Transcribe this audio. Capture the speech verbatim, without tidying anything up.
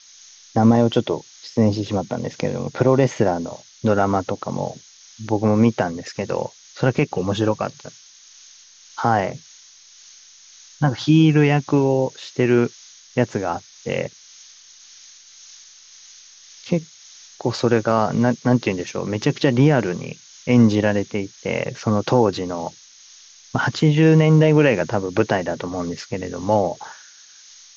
名前をちょっと失念してしまったんですけれども、プロレスラーのドラマとかも僕も見たんですけど、それは結構面白かった。はい。なんかヒール役をしてるやつがあって、結構それが、な、なんて言うんでしょう。めちゃくちゃリアルに演じられていて、その当時の、まあはちじゅうねんだいぐらいが多分舞台だと思うんですけれども、